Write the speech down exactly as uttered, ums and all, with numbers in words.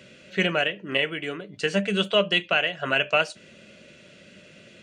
फिर हमारे नए वीडियो में। जैसा कि दोस्तों आप देख पा रहे हैं हमारे पास